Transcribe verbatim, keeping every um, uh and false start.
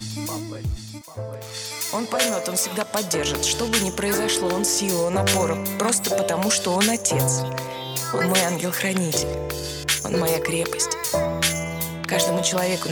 Он поймет, он всегда поддержит. Что бы ни произошло, он сила, он опора. Просто потому, что он отец. Он мой ангел-хранитель. Он моя крепость. Каждому человеку